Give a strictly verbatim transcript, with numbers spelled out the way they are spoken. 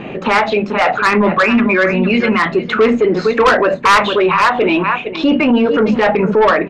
attaching to that primal brain of yours and using that to twist and distort what's actually happening, keeping you from stepping forward,